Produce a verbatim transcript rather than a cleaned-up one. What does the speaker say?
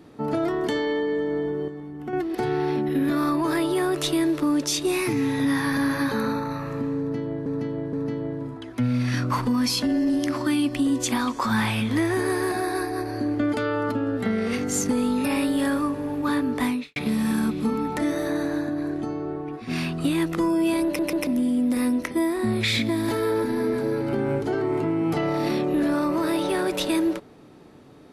若我有天不见了，或许你会比较快乐。虽然有万般舍不得，也不愿跟跟你难割舍。若我有天不